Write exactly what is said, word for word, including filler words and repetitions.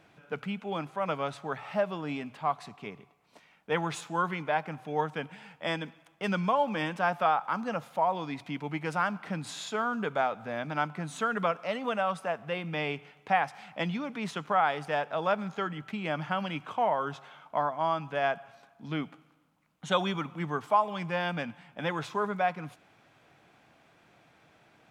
the people in front of us were heavily intoxicated. They were swerving back and forth, and, and in the moment, I thought, I'm going to follow these people because I'm concerned about them, and I'm concerned about anyone else that they may pass. And you would be surprised at eleven thirty p.m. how many cars are on that loop. So we would we were following them, and, and they were swerving back and forth.